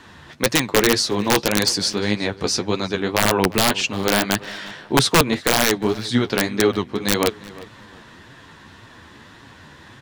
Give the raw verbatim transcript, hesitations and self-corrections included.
Medtem ko res v notranjosti Slovenije pa se bo nadaljevalo oblačno vreme, v vzhodnih krajih bo zjutraj in del dopoldneva